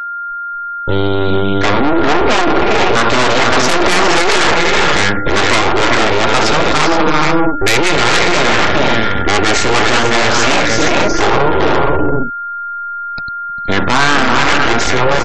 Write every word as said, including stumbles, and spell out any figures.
Então, não, não. Na teoria você tem bem melhor. Na teoria você faz bem melhor. Mas vai ser uma classe assim, então. É para ser uma